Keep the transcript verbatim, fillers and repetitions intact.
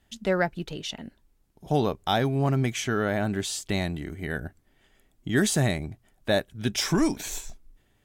their reputation. Hold up. I want to make sure I understand you here. You're saying that the truth